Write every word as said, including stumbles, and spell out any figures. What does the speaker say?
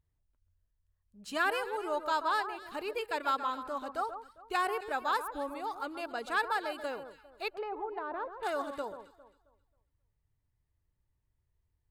જ્યારે હું રોકાવા અને ખરીદી કરવા માંગતો હતો ત્યારે પ્રવાસ ભોમિયો અમને બજારમાં લઈ ગયો એટલે હું નારાજ થયો હતો.